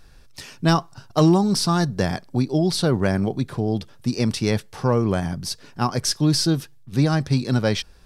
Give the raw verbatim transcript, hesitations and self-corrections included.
Now, alongside that, we also ran what we called the M T F Pro Labs, our exclusive V I P innovation.